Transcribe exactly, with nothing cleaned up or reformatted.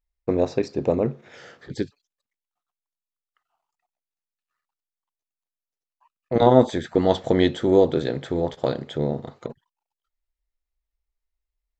Versailles, c'était pas mal. C'était- Non, tu commences premier tour, deuxième tour, troisième tour. D'accord.